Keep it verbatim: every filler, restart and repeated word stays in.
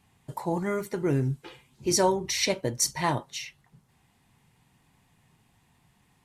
the corner of the room, his old shepherd's pouch.